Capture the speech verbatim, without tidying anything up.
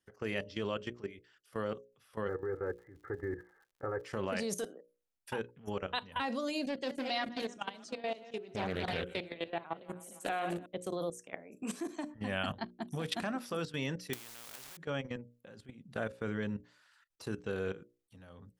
and geologically for a, for a river to produce electrolyte the, water. Yeah. I believe that if the man put his mind to it, he would definitely have figured it out. It's um, it's a little scary. Yeah, which kind of flows me into, you know, as we're going in, as we dive further in to the, you know,